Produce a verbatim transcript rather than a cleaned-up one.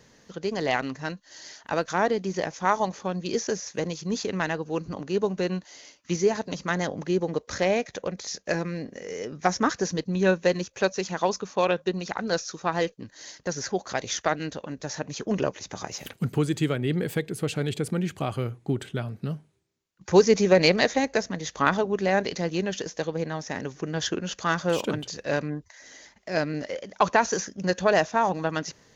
Dinge lernen kann. Aber gerade diese Erfahrung von, wie ist es, wenn ich nicht in meiner gewohnten Umgebung bin, wie sehr hat mich meine Umgebung geprägt und ähm, was macht es mit mir, wenn ich plötzlich herausgefordert bin, mich anders zu verhalten. Das ist hochgradig spannend und das hat mich unglaublich bereichert. Und positiver Nebeneffekt ist wahrscheinlich, dass man die Sprache gut lernt, ne? Positiver Nebeneffekt, dass man die Sprache gut lernt. Italienisch ist darüber hinaus ja eine wunderschöne Sprache. Stimmt. Und ähm, ähm, auch das ist eine tolle Erfahrung, weil man sich